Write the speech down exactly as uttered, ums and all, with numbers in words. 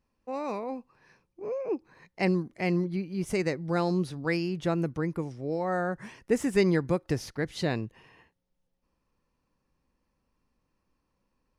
Oh. Ooh. And and you, you say that realms rage on the brink of war. This is in your book description.